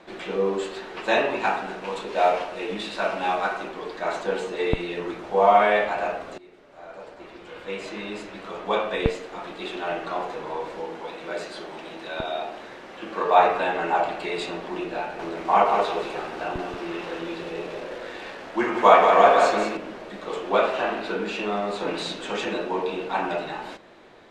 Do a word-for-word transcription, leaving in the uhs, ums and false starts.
Closed. Then we have also that the users are now active broadcasters. They require adaptive, adaptive interfaces because web-based applications are uncomfortable for, for devices who need uh, to provide them an application, putting that on the market so they can download it and use it. We require privacy because webcam solutions and social networking are not enough.